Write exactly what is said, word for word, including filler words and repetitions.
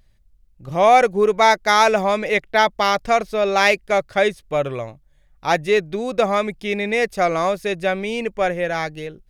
घर घुरबा काल हम एकटा पाथरसँ लागि कऽ खसि पड़लहुँ आ जे दूध हम कीनने छलहुँ से जमीन पर हेरा गेल।